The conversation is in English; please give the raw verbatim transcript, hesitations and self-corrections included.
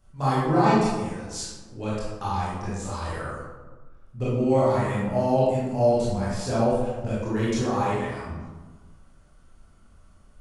My right is what I desire. The more I am all in all to myself, the greater I am.